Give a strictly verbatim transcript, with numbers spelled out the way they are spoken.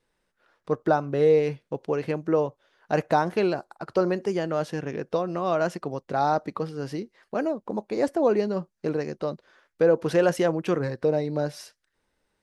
por Plan B, o por ejemplo, Arcángel a- actualmente ya no hace reggaetón, ¿no? Ahora hace como trap y cosas así. Bueno, como que ya está volviendo el reggaetón, pero pues él hacía mucho reggaetón ahí más.